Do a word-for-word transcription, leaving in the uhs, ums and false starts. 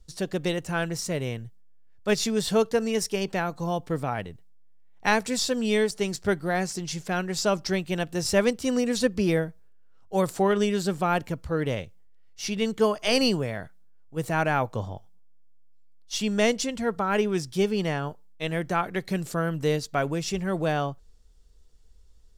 It took a bit of time to set in, but she was hooked on the escape alcohol provided. After some years, things progressed and she found herself drinking up to seventeen liters of beer or four liters of vodka per day. She didn't go anywhere without alcohol. She mentioned her body was giving out, and her doctor confirmed this by wishing her well